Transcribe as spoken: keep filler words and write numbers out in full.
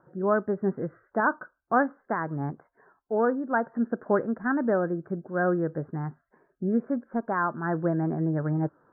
If your business is stuck or stagnant, or you'd like some support and accountability to grow your business, you should check out my Women in the Arena